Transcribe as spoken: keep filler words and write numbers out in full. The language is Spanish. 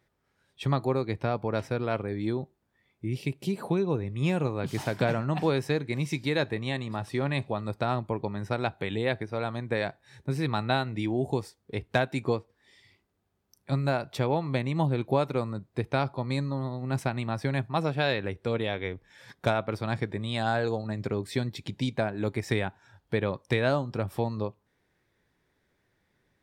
Yo me acuerdo que estaba por hacer la review y dije, qué juego de mierda que sacaron. No puede ser que ni siquiera tenía animaciones cuando estaban por comenzar las peleas, que solamente, no sé si mandaban dibujos estáticos. Onda, chabón, venimos del cuatro donde te estabas comiendo unas animaciones más allá de la historia, que cada personaje tenía algo, una introducción chiquitita, lo que sea, pero te daba un trasfondo.